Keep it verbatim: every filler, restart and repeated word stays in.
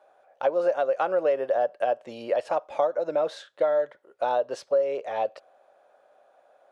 I will say, like, unrelated, at, at the, I saw part of the Mouse Guard uh, display at